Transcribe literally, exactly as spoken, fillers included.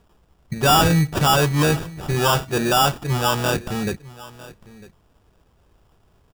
Darren childless, she was the last monarch in the